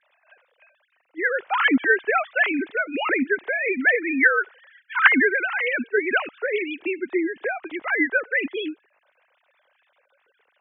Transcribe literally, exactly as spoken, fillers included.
You find yourself saying to someone and just saying maybe you're higher than I am, so you don't say anything, but to yourself and you find yourself thinking,